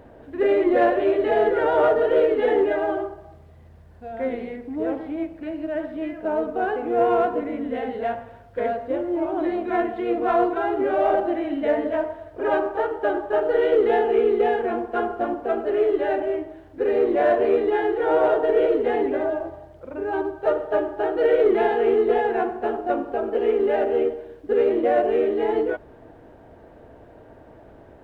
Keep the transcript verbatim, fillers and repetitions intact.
Kaip mažikai gražiai kalba jodrilėlė, kaip jaunuoliai gardžiai valgo jodrilėlė, ram tam tam tam drilė, rilė, ram tam tam tam drilė, drilė, rilė, jodrilėlė, ram tam tam tam drilė, rilė, ram tam tam tam drilė, drilė, rilė.